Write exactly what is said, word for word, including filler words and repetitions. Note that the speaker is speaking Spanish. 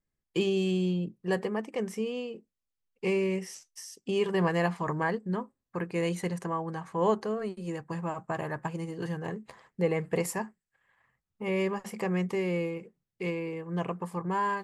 Y la temática en sí es ir de manera formal, ¿no? Porque de ahí se les toma una foto y después va para la página institucional de la empresa. Eh, básicamente eh, una ropa formal,